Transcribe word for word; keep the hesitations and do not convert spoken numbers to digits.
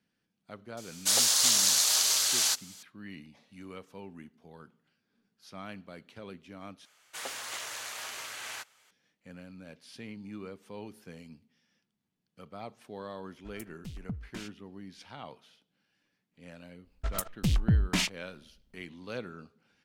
I've got a nineteen fifty-three U F O report signed by Kelly Johnson. And in that same U F O thing, about four hours later, it appears over his house. And I, Doctor Greer has a letter